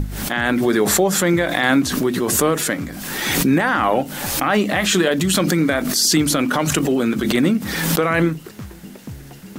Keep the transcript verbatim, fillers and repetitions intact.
and with your fourth finger and with your third finger. Now, I actually I do something that seems uncomfortable in the beginning, but I'm